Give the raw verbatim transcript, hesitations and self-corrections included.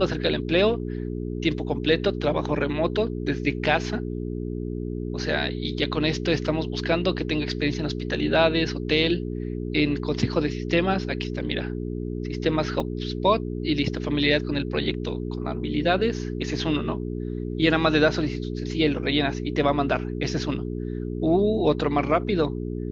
acerca del empleo, tiempo completo, trabajo remoto desde casa. O sea, y ya con esto estamos buscando que tenga experiencia en hospitalidades, hotel, en consejo de sistemas. Aquí está, mira, sistemas HubSpot y listo, familiaridad con el proyecto con habilidades. Ese es uno, ¿no? Y nada más le das solicitud sencilla y lo rellenas y te va a mandar. Ese es uno. Uh, otro más rápido.